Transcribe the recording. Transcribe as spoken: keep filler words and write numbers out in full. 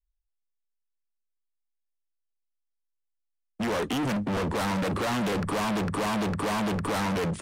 You are even more grounded, grounded, grounded, grounded, grounded, grounded.